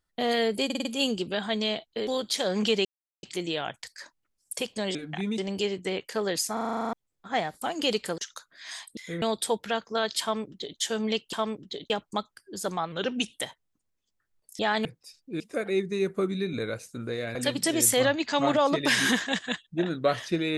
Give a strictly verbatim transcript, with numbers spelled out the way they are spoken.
Ee, dediğin gibi hani e, bu çağın gerekliliği artık. E, bir Teknolojinin geride kalırsa hayattan geri kalır. mi- O toprakla çam, çömlek çam yapmak zamanları bitti. Yani Evet. E, Gitar evde yapabilirler aslında. Yani tabii tabii, e, bah- seramik hamuru alıp bahçeli bir, değil mi? Bahçeli